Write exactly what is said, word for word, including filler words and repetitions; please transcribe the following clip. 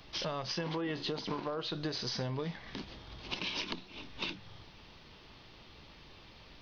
uh, assembly is just reverse of disassembly.